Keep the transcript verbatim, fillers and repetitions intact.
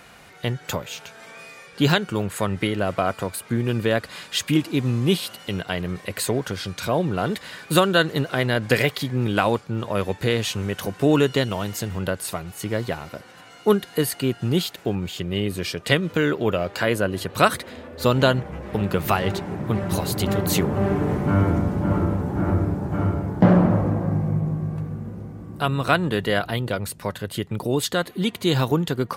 enttäuscht. Die Handlung von Bela Bartoks Bühnenwerk spielt eben nicht in einem exotischen Traumland, sondern in einer dreckigen, lauten europäischen Metropole der neunzehnhundertzwanziger Jahre. Und es geht nicht um chinesische Tempel oder kaiserliche Pracht, sondern um Gewalt und Prostitution. Am Rande der eingangs porträtierten Großstadt liegt die heruntergekommene